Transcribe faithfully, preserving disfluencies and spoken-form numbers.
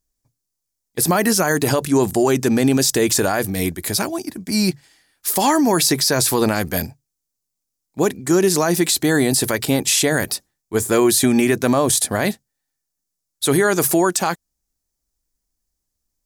It's my desire to help you avoid the many mistakes that I've made because I want you to be far more successful than I've been. What good is life experience if I can't share it with those who need it the most, right? So here are the four toxic